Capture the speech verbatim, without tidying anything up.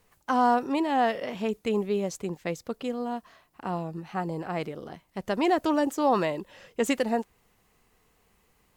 Uh, minä heittin viestin Facebookilla um, hänen äidille, että minä tulen Suomeen. Ja sitten hän